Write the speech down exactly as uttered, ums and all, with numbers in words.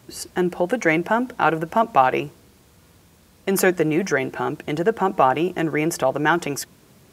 and pull the drain pump out of the pump body. Insert the new drain pump into the pump body and reinstall the mounting screw.